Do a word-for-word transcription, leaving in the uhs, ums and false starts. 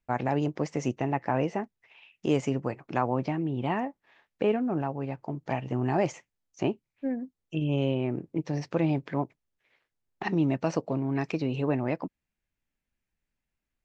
llevarla bien puestecita en la cabeza y decir, bueno, la voy a mirar, pero no la voy a comprar de una vez, ¿sí? Mm. Eh, entonces, por ejemplo, a mí me pasó con una que yo dije, bueno, voy a comprar